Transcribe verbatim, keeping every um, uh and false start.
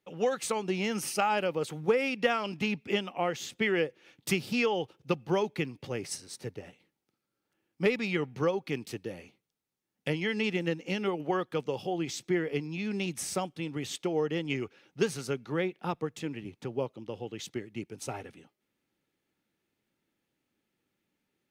works on the inside of us, way down deep in our spirit, to heal the broken places today. Maybe you're broken today, and you're needing an inner work of the Holy Spirit, and you need something restored in you. This is a great opportunity to welcome the Holy Spirit deep inside of you.